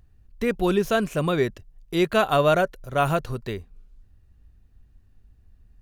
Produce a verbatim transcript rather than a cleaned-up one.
ते पोलिसांसमवेत एका आवारात राहात होते.